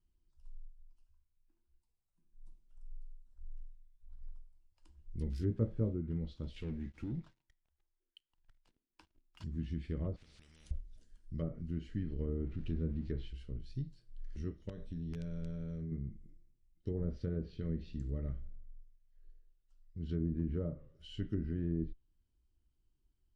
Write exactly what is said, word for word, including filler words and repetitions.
Donc je ne vais pas faire de démonstration du tout. Il vous suffira bah, de suivre euh, toutes les indications sur le site. Je crois qu'il y a pour l'installation ici, voilà. Vous avez déjà ce que j'ai